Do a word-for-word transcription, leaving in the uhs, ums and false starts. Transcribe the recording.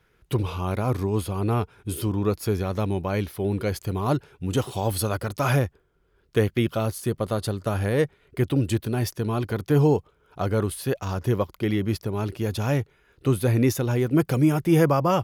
تمہارا روزانہ ضرورت سے زیادہ موبائل فون کا استعمال مجھے خوفزدہ کرتا ہے۔ تحقیقات سے پتہ چلتا ہے کہ تم جتنا استعمال کرتے ہو، اگر اس سے آدھے وقت کے لیے بھی استعمال کیا جائے تو ذہنی صلاحیت میں کمی آتی ہے، بابا۔